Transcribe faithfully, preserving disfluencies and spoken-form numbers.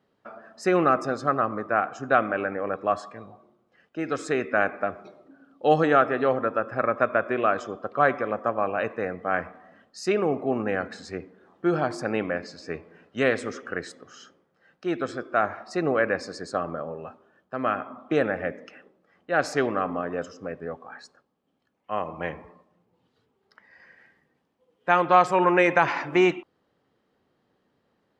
Siunaat sen sanan, mitä sydämelleni olet laskenut. Kiitos siitä, että ohjaat ja johdatat, Herra, tätä tilaisuutta kaikella tavalla eteenpäin. Sinun kunniaksesi, pyhässä nimessäsi, Jeesus Kristus. Kiitos, että sinun edessäsi saamme olla tämä pienen hetken. Jää siunaamaan, Jeesus, meitä jokaista. Aamen. Tämä on taas ollut niitä viikkoja.